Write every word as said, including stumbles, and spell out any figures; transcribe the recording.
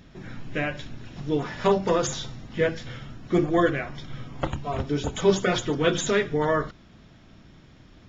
that will help us get good word out. Uh, there's a Toastmaster website where our